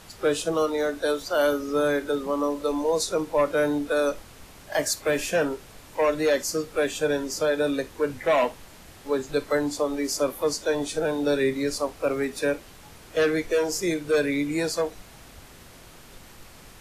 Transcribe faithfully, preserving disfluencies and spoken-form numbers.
expression on your test, as uh, it is one of the most important uh, expression for the excess pressure inside a liquid drop, which depends on the surface tension and the radius of curvature. Here we can see if the radius of